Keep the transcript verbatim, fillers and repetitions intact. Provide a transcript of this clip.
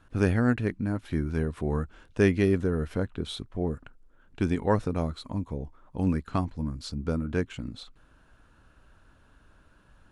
To the heretic nephew, therefore, they gave their effective support. To the Orthodox uncle, only compliments and benedictions.